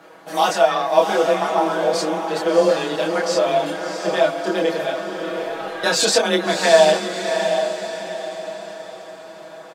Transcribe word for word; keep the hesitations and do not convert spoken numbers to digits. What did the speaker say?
Meget til at opleve den mange år siden, det spillede i Danmark, så det bliver, det bliver virkelig fedt. Jeg synes simpelthen ikke, man kan